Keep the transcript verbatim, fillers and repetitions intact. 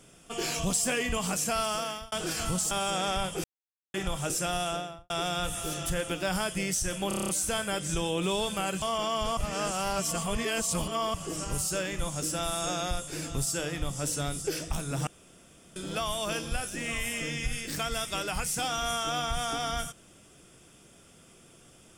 حسین و حسن حسین و حسن طبق حدیث مستند لولو و مرجان سحونی سحنا حسین و حسن حسین و حسن الله الذی خلق الحسن